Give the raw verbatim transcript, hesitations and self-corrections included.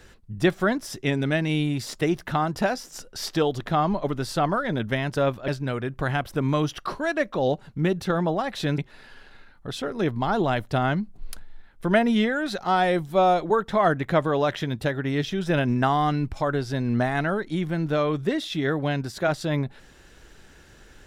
Difference in the many state contests still to come over the summer in advance of, as noted, perhaps the most critical midterm election, or certainly of my lifetime. For many years, I've uh, worked hard to cover election integrity issues in a nonpartisan manner, even though this year, when discussing